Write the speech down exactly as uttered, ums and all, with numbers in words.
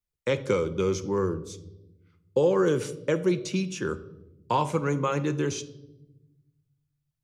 echoed those words, or if every teacher often reminded their